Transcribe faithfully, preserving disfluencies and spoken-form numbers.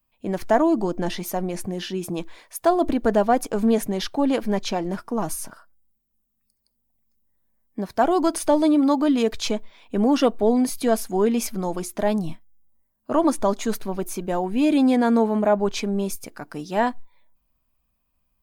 И на второй год нашей совместной жизни стала преподавать в местной школе в начальных классах. На второй год стало немного легче, и мы уже полностью освоились в новой стране. Рома стал чувствовать себя увереннее на новом рабочем месте, как и я.